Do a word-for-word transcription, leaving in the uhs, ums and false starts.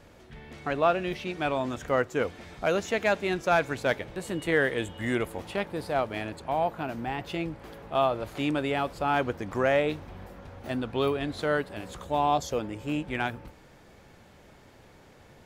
All right, a lot of new sheet metal on this car too. All right, let's check out the inside for a second. This interior is beautiful. Check this out, man. It's all kind of matching uh, the theme of the outside with the gray and the blue inserts, and it's cloth, so in the heat, you're not